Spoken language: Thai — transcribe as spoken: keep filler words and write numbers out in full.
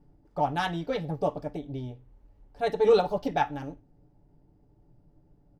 ก่อนหน้านี้ก็เห็นทำตัวปกติดีใครจะไปรู้แล้วว่าเขาคิดแบบนั้น